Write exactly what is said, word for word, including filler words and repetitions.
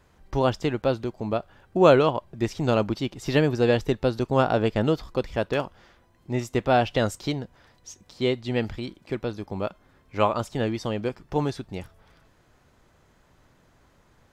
pour acheter le pass de combat ou alors des skins dans la boutique. Si jamais vous avez acheté le pass de combat avec un autre code créateur, n'hésitez pas à acheter un skin qui est du même prix que le pass de combat, genre un skin à huit cents V-Bucks pour me soutenir.